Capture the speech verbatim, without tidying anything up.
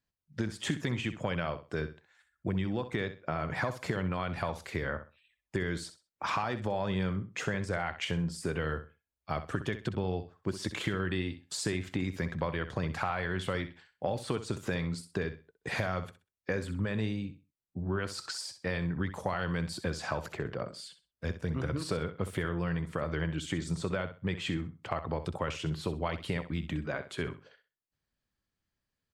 there's two things you point out, that when you look at uh, healthcare and non-healthcare, there's high volume transactions that are uh, predictable with security, safety. Think about airplane tires, right? All sorts of things that have as many risks and requirements as healthcare does. I think mm-hmm. that's a, a fair learning for other industries. And so that makes you talk about the question, so why can't we do that too?